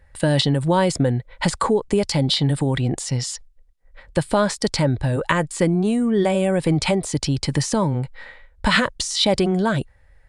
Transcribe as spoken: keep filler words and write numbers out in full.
version of Wiseman has caught the attention of audiences. The faster tempo adds a new layer of intensity to the song, perhaps shedding light